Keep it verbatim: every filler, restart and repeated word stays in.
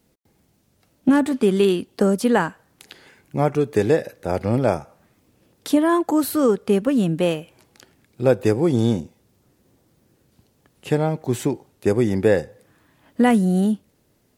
Ngadu dili dojila. Ngadu dili dadunla. Kirang kusu debu yinbe. La debu yin. Kirang kusu debu yinbe. La yin.